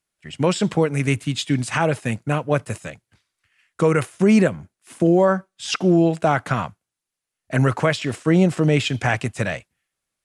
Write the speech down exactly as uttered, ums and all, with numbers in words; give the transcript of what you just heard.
Most importantly, they teach students how to think, not what to think. Go to freedom for school dot com and request your free information packet today.